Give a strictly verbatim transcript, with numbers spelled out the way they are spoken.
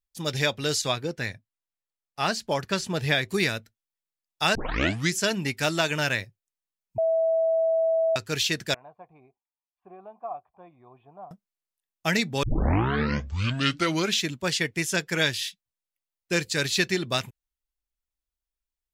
मध्ये आपलं स्वागत आहे। आज पॉडकास्टमध्ये ऐकूयात, आज मूवीचा निकाल लागणार आहे। आकर्षित करण्यासाठी श्रीलंका आखत योजना आणि अभिनेत्यावर शिल्पा शेट्टीचा क्रश, तर चर्चेतील बातमी